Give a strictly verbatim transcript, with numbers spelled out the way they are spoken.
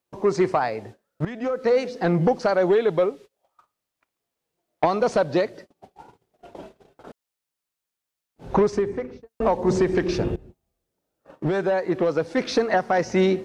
crucified. Videotapes and books are available on the subject. Crucifixion or crucifixion. Whether it was a fiction, F I C